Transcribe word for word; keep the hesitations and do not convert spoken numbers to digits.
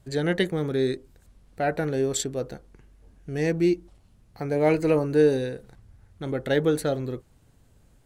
Genetic memory பேட்டர்னில் யோசித்து பார்த்தேன். மேபி அந்த காலத்தில் வந்து நம்ம ட்ரைபல்ஸாக இருந்திருக்கோம்.